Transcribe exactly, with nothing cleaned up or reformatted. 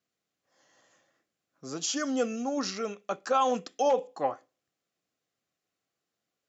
зачем мне нужен аккаунт okko